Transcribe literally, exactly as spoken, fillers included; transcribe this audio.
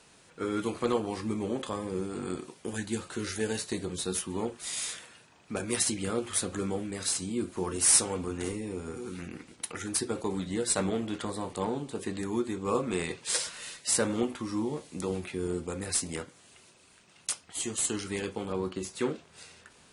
Euh, donc maintenant, bon, je me montre, hein, euh, on va dire que je vais rester comme ça souvent. Bah merci bien, tout simplement, merci pour les cent abonnés. Euh, je ne sais pas quoi vous dire, ça monte de temps en temps, ça fait des hauts, des bas, mais ça monte toujours, donc euh, bah merci bien. Sur ce, je vais répondre à vos questions.